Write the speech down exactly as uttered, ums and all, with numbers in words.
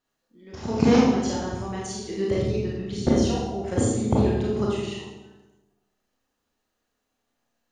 Le progrès en matière d'informatique, de techniques de publication ont facilité l'autoproduction.